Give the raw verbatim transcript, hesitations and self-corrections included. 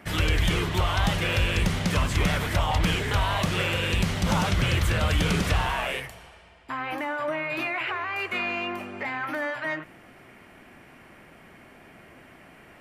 leave you blinding. Don't you ever call me ugly, hug me till you die. I know where you're hiding, down the vent.